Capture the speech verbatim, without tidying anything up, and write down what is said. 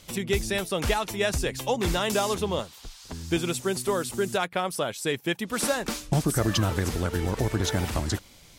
two gig Samsung Galaxy S six, only nine dollars a month. Visit a Sprint store or sprint dot com slash save fifty percent. Offer coverage not available everywhere or for discounted phones.